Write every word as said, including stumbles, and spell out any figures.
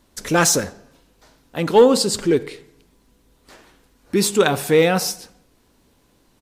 Klasse, ein großes Glück, bis du erfährst,